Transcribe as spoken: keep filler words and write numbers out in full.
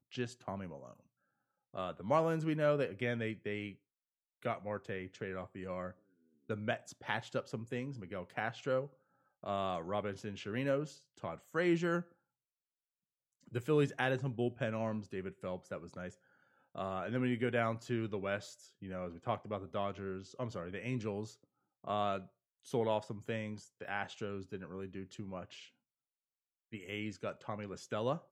just Tommy Milone. Uh, the Marlins, we know that, again, they they got Marte, traded off V R. The Mets patched up some things. Miguel Castro, uh, Robinson Chirinos, Todd Frazier. The Phillies added some bullpen arms. David Phelps, that was nice. Uh, and then when you go down to the West, you know, as we talked about the Dodgers, I'm sorry, the Angels uh, sold off some things. The Astros didn't really do too much. The A's got Tommy La Stella,